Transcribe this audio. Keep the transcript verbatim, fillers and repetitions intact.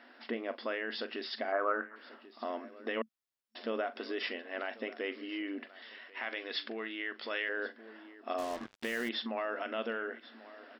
drafting a player such as Skylar, um, they were to fill that position, and I think they viewed having this four-year player, um, very smart, another